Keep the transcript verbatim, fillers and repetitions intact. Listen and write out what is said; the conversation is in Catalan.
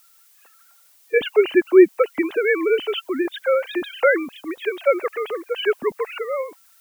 És constituït per quinze membres escollits cada sis anys mitjançant representació proporcional.